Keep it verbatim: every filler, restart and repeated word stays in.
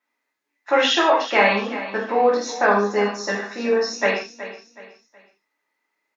For a short game, the board is folded so fewer spaces.